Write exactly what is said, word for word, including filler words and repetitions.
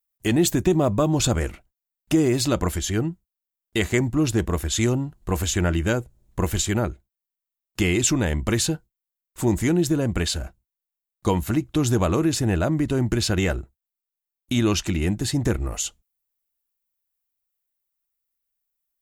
En este tema vamos a ver ¿qué es la profesión? Ejemplos de profesión, profesionalidad, profesional. ¿Qué es una empresa? Funciones de la empresa. Conflictos de valores en el ámbito empresarial. Y los clientes internos.